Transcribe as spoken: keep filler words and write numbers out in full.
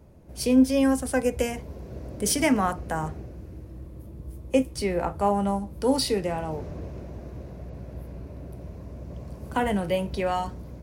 新人を捧げて弟子でもあった越中赤尾の道州であろう。彼の伝記は